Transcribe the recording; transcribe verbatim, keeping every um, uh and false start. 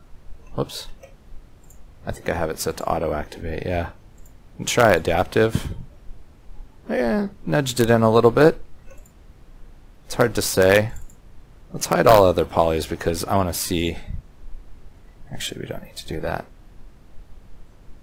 Whoops. I think I have it set to auto-activate, yeah. And try adaptive. Yeah, nudged it in a little bit. It's hard to say. Let's hide all other polys because I want to see... Actually, we don't need to do that.